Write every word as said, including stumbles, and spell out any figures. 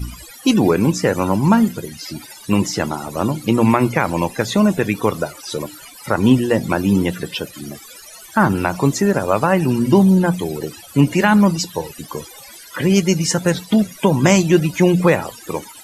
I due non si erano mai presi, non si amavano e non mancavano occasione per ricordarselo, fra mille maligne frecciatine. Anna considerava Weil un dominatore, un tiranno dispotico. Crede di saper tutto meglio di chiunque altro,